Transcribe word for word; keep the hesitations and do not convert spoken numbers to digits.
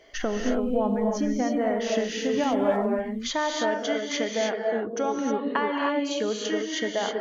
首读我们今天的史诗要闻，沙特支持的武装与阿联酋支持的